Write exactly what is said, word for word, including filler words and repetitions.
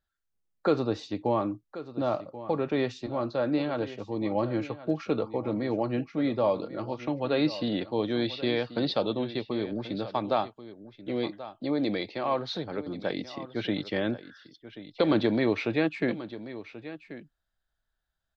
各自的习惯，那或者这些习惯在恋爱的时候你完全是忽视的，或者没有完全注意到的，然后生活在一起以后，就一些很小的东西会无形的放大，因为因为你每天二十四小时跟你在一起，就是以前根本就没有时间去。